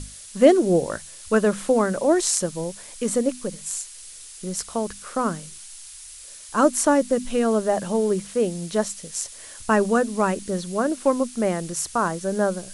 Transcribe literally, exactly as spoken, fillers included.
Then war, whether foreign or civil, is iniquitous. It is called crime. Outside the pale of that holy thing, justice, by what right does one form of man despise another?